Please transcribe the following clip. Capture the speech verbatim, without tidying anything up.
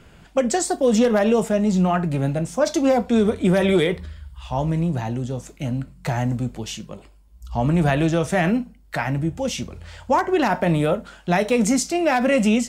But just suppose your value of n is not given, then first we have to evaluate how many values of n can be possible. How many values of n can be possible. What will happen here? Like existing averages,